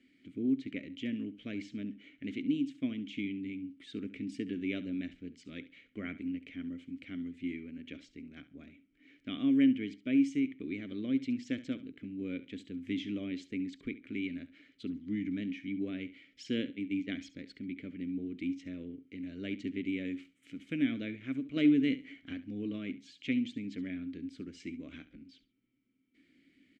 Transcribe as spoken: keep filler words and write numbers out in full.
of all to get a general placement, and if it needs fine-tuning, sort of consider the other methods like grabbing the camera from camera view and adjusting that way. Now, our render is basic, but we have a lighting setup that can work just to visualize things quickly in a sort of rudimentary way. Certainly these aspects can be covered in more detail in a later video. For, for now though, have a play with it, add more lights, change things around and sort of see what happens.